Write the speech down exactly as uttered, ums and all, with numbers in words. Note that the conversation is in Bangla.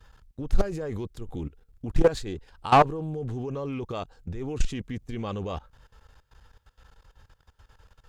কোথায় যায় গোত্রকুল, উঠে আসে আব্রহ্ম ভুবনাল্লোকা দেবর্ষি পিতৃমানবাঃ।